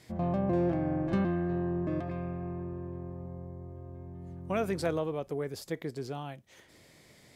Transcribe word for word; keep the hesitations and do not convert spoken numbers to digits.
One of the things I love about the way the stick is designed